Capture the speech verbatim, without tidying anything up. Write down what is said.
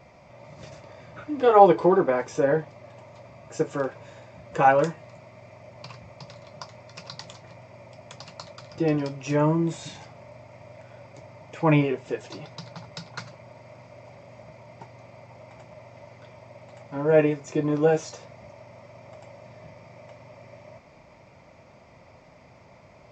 Got all the quarterbacks there, except for Kyler. Daniel Jones, twenty-eight of fifty. Alrighty, let's get a new list.